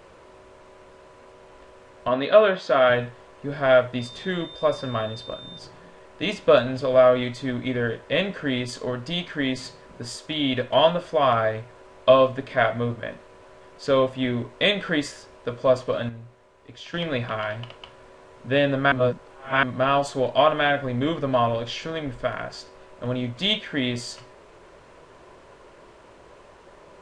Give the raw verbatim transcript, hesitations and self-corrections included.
On the other side, you have these two plus and minus buttons. These buttons allow you to either increase or decrease the speed on the fly of the cat movement. So if you increase the plus button extremely high, then the mouse will automatically move the model extremely fast. And when you decrease